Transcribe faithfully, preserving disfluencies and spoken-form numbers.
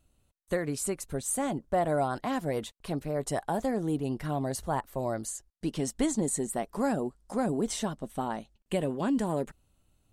thirty-six percent better on average compared to other leading commerce platforms. Because businesses that grow, grow with Shopify. Get a one dollar